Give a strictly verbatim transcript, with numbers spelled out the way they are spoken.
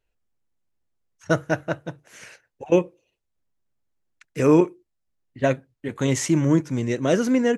Pô, eu já, já conheci muito mineiro, mas os mineiros